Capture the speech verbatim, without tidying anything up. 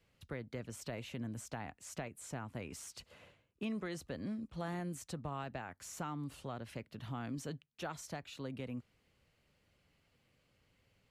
spread devastation in the sta- state's southeast. In Brisbane, plans to buy back some flood-affected homes are just actually getting